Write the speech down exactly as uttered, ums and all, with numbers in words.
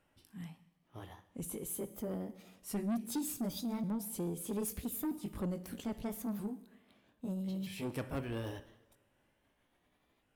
Ouais. Voilà. C'est, cette, euh, ce mutisme, finalement, c'est, c'est l'Esprit Saint qui prenait toute la place en vous. Et... Je, je suis incapable... Euh,